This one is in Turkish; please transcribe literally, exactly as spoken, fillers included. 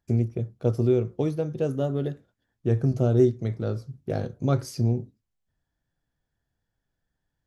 Kesinlikle katılıyorum. O yüzden biraz daha böyle yakın tarihe gitmek lazım. Yani maksimum